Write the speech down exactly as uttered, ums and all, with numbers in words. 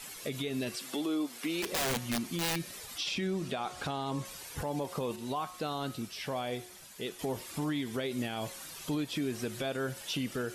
Again, that's blue, B L U E, chew dot com. Promo code LOCKEDON to try it for free right now. Blue Chew is the better, cheaper,